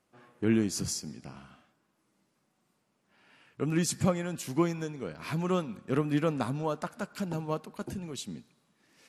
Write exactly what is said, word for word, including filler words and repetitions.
열려 있었습니다. 여러분들, 이 지팡이는 죽어 있는 거예요. 아무런, 여러분들 이런 나무와 딱딱한 나무와 똑같은 것입니다.